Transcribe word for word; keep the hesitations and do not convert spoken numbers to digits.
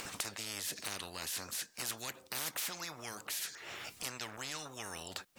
to these adolescents is what actually works in the real world